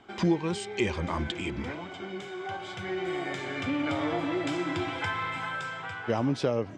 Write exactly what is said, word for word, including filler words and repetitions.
Pures Ehrenamt eben. Wir haben uns ja